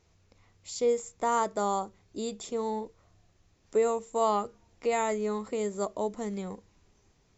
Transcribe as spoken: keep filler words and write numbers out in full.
She-starred eating before getting his opening.